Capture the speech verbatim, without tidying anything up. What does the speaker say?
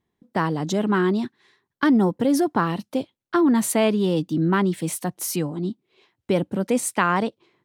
tutta la Germania hanno preso parte a una serie di manifestazioni per protestare